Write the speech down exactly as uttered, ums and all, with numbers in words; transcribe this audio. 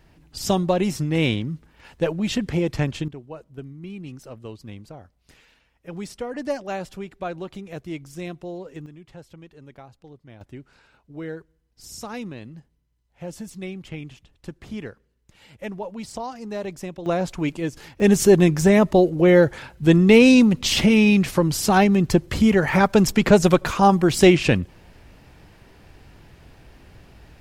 somebody's name, that we should pay attention to what the meanings of those names are. And we started that last week by looking at the example in the New Testament in the Gospel of Matthew, where Simon has his name changed to Peter. And what we saw in that example last week is, and it's an example where the name change from Simon to Peter happens because of a conversation.